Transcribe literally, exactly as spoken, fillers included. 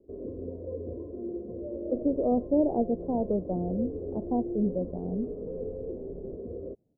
It is offered as a cargo van, a passenger van.